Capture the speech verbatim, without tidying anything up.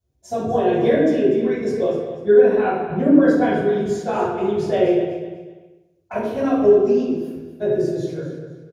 some point, I guarantee you, if you read this book, you're going to have numerous times where you stop and you say, I cannot believe that this is true.